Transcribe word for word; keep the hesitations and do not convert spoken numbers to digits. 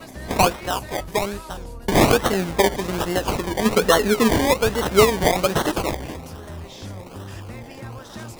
spiking up, then um, switching both of these nets to the input, right, you can see what they just rolled on, but it's different.